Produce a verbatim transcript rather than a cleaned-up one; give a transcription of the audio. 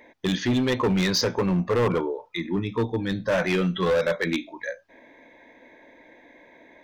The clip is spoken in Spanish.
El filme comienza con un prólogo, el único comentario en toda la película.